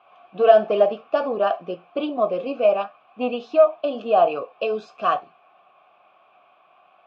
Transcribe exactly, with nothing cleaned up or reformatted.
Durante la dictadura de Primo de Rivera dirigió el diario Euskadi.